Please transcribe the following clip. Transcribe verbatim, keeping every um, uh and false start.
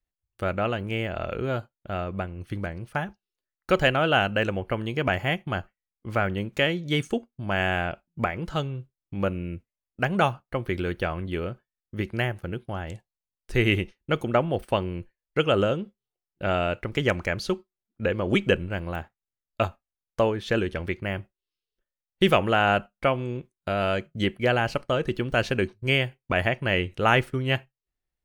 và đó là nghe ở uh, bằng phiên bản Pháp. Có thể nói là đây là một trong những cái bài hát mà vào những cái giây phút mà bản thân mình đắn đo trong việc lựa chọn giữa Việt Nam và nước ngoài, thì nó cũng đóng một phần rất là lớn uh, trong cái dòng cảm xúc để mà quyết định rằng là uh, tôi sẽ lựa chọn Việt Nam. Hy vọng là trong uh, dịp gala sắp tới thì chúng ta sẽ được nghe bài hát này live luôn nha.